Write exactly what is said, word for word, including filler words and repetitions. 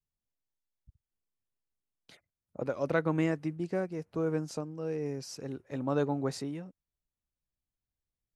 Otra, otra comida típica que estuve pensando es el, el mote con huesillo.